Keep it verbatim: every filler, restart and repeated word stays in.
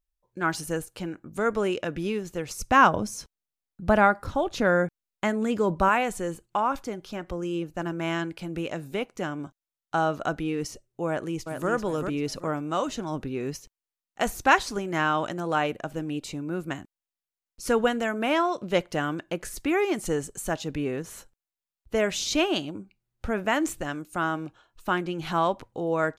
narcissists can verbally abuse their spouse, but our culture and legal biases often can't believe that a man can be a victim of abuse, or at least or at verbal least abuse or emotional abuse, especially now in the light of the Me Too movement. So when their male victim experiences such abuse, their shame prevents them from finding help or